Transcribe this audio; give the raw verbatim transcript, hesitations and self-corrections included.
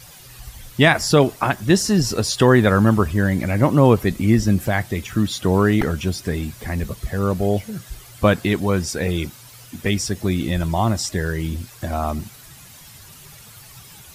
Yeah, so uh, this is a story that I remember hearing, and I don't know if it is in fact a true story or just a kind of a parable, sure. but it was a basically in a monastery. Um,